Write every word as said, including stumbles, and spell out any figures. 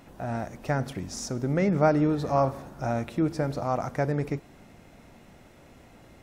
uh, countries. So the main values of uh, Q TIMSS are academic